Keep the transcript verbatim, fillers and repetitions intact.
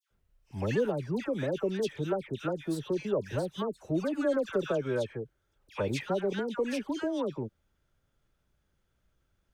મને લાગ્યું કે મેં તમને છેલ્લા કેટલાક દિવસોથી અભ્યાસમાં ખૂબ જ મહેનત કરતા જોયા છે. પરીક્ષા દરમિયાન તમને શું થયું હતું?